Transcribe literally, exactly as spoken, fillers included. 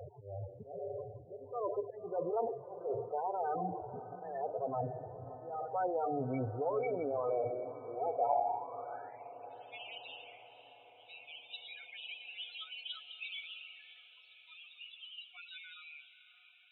Jadi kalau kita juga bilang sekarang ya teman, siapa yang dizolimi oleh penguasa,